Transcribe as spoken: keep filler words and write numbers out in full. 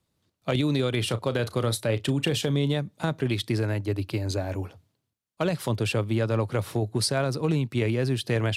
A junior és a kadett korosztály csúcseseménye április tizenegyedikén zárul. A legfontosabb viadalokra fókuszál az olimpiai ezüstérmes